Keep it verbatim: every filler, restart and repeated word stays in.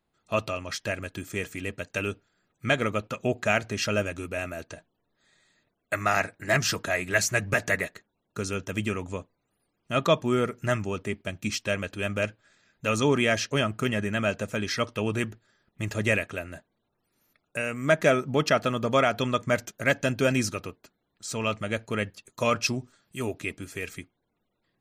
Hatalmas termetű férfi lépett elő, megragadta Okárt és a levegőbe emelte. Már nem sokáig lesznek betegek, közölte vigyorogva. A kapuőr nem volt éppen kis termetű ember, de az óriás olyan könnyedén emelte fel és rakta odébb, mintha gyerek lenne. Meg kell bocsátanod a barátomnak, mert rettentően izgatott, szólalt meg ekkor egy karcsú, jóképű férfi.